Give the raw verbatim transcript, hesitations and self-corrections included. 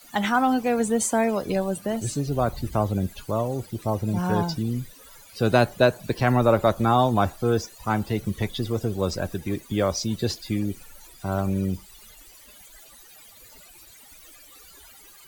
And how long ago was this? Sorry, what year was this? This is about two thousand twelve, two thousand thirteen. Wow. So that, that the camera that I've got now, my first time taking pictures with it was at the B R C, just to um,